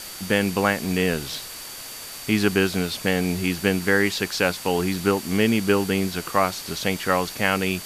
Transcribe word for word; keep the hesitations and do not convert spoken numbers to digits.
Ben Blanton is. He's a businessman. He's been very successful. He's built many buildings across the Saint Charles County